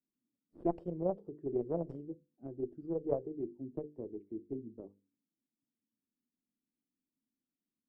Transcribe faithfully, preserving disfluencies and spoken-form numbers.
car qui montre que les Vandives avaient toujours gardé des contacts avec les Pays-Bas.